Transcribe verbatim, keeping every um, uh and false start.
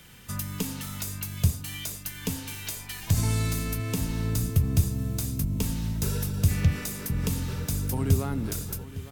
Holy Lander.